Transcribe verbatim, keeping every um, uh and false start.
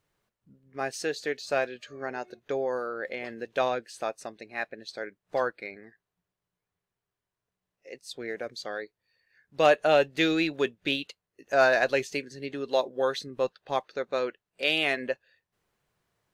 my sister decided to run out the door, and the dogs thought something happened and started barking. It's weird, I'm sorry. But uh, Dewey would beat uh, Adlai Stevenson. He'd do a lot worse in both the popular vote and